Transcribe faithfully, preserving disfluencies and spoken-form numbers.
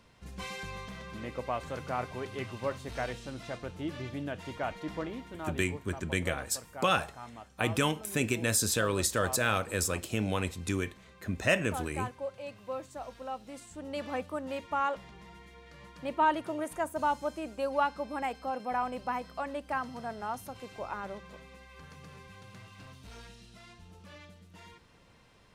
The big with the big guys. But I don't think it necessarily starts out as like him wanting to do it competitively. Nepali कांग्रेसका सभापति देउवाको भनाई कर बढाउने बाहेक अन्य काम हुन नसकेको आरोप